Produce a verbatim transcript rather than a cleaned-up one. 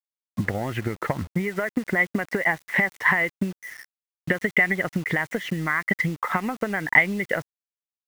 Branche gekommen? Wir sollten vielleicht mal zuerst festhalten, dass ich gar nicht aus dem klassischen Marketing komme, sondern eigentlich aus